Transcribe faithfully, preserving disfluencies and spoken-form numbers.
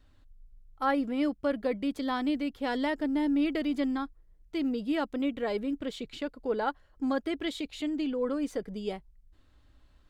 Highway उप्पर गड्डी चलाने दे ख्यालै कन्नै में डरी जन्नां ते मिगी अपने ड्राइविंग प्रशिक्षक कोला मते प्रशिक्षण दी लोड़ होई सकदी ऐ।